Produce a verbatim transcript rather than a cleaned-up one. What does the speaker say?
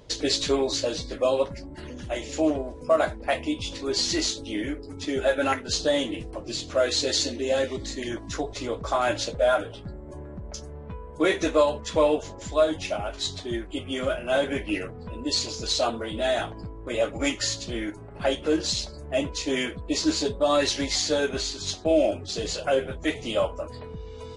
BizTools has developed a full product package to assist you to have an understanding of this process and be able to talk to your clients about it. We've developed twelve flowcharts to give you an overview, and this is the summary now. We have links to papers and to business advisory services forms. There's over fifty of them.